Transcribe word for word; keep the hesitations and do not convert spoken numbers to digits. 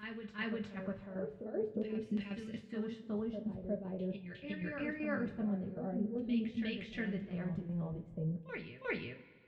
I would I would check with her first, or have have a solution solutions provider in your in your area or someone that you're already working with. Make sure make sure that they are doing all these things for you for you.